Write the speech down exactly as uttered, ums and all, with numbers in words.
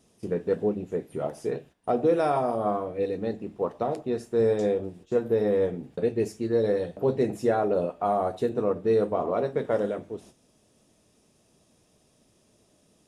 de boli infecțioase. Al doilea element important este cel de redeschidere potențială a centrelor de evaluare pe care le-am pus